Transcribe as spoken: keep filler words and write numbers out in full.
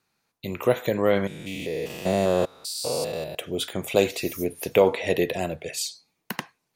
In Greco-Roman music, was conflated with the dog-headed Anubis.